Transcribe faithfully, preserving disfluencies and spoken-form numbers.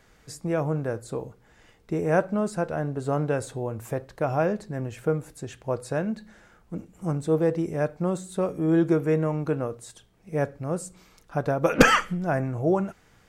Jahrhundert so. Die Erdnuss hat einen besonders hohen Fettgehalt, nämlich fünfzig Prozent, und, und so wird die Erdnuss zur Ölgewinnung genutzt. Erdnuss hat aber einen hohen